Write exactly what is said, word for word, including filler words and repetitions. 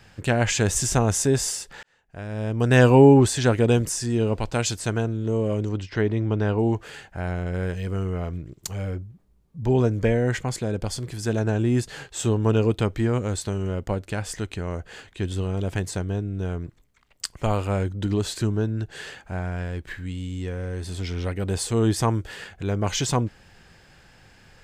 Cash six cent six. Euh, Monero aussi, j'ai regardé un petit reportage cette semaine là, au niveau du trading. Monero, euh, il y avait un euh, euh, Bull and Bear, je pense que la, la personne qui faisait l'analyse sur Monerotopia, euh, c'est un euh, podcast là, qui, a, qui a duré la fin de semaine euh, par euh, Douglas Stewman. Euh, et puis, euh, c'est ça, je, je regardais ça. Il semble, le marché semble